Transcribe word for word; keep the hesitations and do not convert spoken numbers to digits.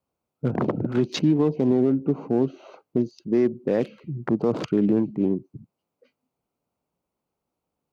Ritchie was unable to force his way back into the Australian team.